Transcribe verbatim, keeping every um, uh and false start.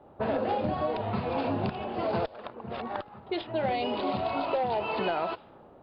Kiss the ring. Go ahead. No.